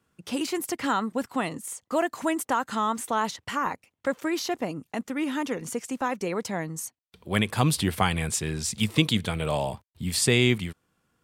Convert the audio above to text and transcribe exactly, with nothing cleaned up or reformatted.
Occasions to come with Quince. Go to quince.com slash pack for free shipping and three sixty-five day returns. When it comes to your finances, you think you've done it all. You've saved, you've